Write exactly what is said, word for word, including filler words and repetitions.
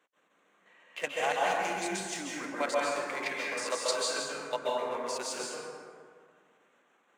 Can that be used to request a location of a subsystem along the system?